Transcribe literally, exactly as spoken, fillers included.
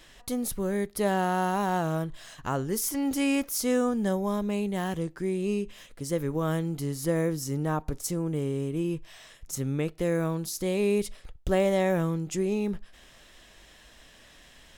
Were done. I'll listen to you tune, though I may not agree, cause everyone deserves an opportunity to make their own stage, to play their own dream.